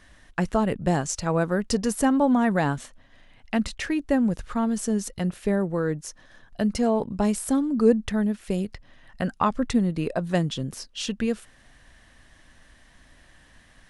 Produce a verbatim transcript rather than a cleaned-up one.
I thought it best, however, to dissemble my wrath, and to treat them with promises and fair words, until, by some good turn of fate, an opportunity of vengeance should be afforded.